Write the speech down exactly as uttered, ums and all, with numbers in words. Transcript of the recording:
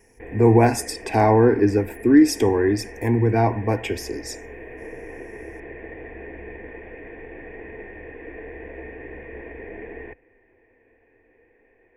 The west tower is of three stories and without buttresses.